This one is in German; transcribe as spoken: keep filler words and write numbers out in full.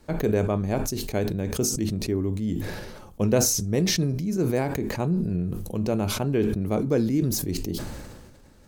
Werke der Barmherzigkeit in der christlichen Theologie. Und dass Menschen diese Werke kannten und danach handelten, war überlebenswichtig.